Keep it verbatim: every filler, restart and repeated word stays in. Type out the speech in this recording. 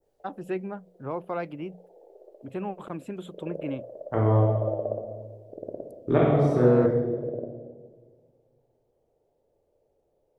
في سيجما اللي هو الفرع الجديد ميتين وخمسين ب ستمية جنيه. اه لا بس،